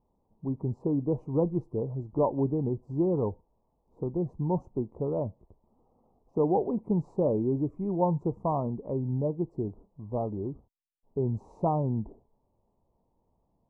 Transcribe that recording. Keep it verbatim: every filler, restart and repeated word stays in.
we can see this register has got within it zero. So this must be correct. So what we can say is if you want to find a negative value in signed